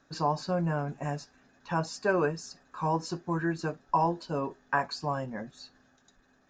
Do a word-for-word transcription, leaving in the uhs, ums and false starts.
It was also known as "Taustois", called supporters of Aalto axe-liners.